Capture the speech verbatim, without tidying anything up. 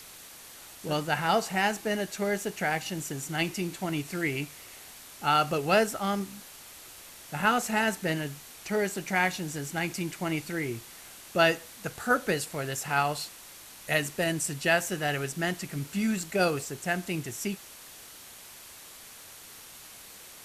Well, the house has been a tourist attraction since nineteen twenty-three, uh, but was on. The house has been a tourist attraction since nineteen twenty-three, but the purpose for this house has been suggested that it was meant to confuse ghosts attempting to seek